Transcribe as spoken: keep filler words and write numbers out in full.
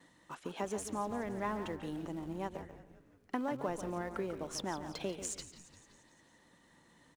Coffee has a smaller and rounder bean than any other, and likewise a more agreeable smell and taste.